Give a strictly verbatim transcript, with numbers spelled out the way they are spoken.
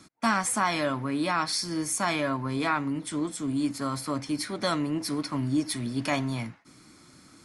大塞尔维亚是塞尔维亚民族主义者所提出的民族统一主义概念。